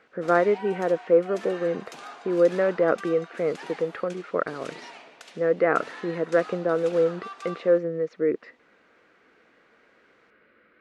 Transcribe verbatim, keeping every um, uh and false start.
Provided he had a favorable wind, he would no doubt be in France within twenty-four hours. No doubt he had reckoned on the wind and chosen this route.